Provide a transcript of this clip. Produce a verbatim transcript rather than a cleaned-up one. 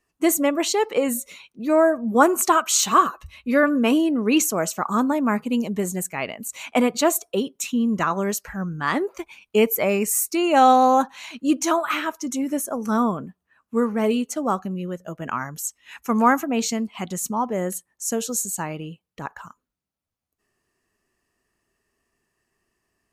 This membership is your one-stop shop, your main resource for online marketing and business guidance. And at just eighteen dollars per month, it's a steal. You don't have to do this alone. We're ready to welcome you with open arms. For more information, head to small biz social society dot com.